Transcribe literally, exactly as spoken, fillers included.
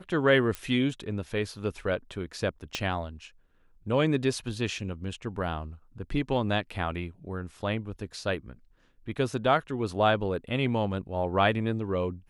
Doctor Ray refused in the face of the threat to accept the challenge. Knowing the disposition of Mister Brown, the people in that county were inflamed with excitement, because the doctor was liable at any moment while riding in the road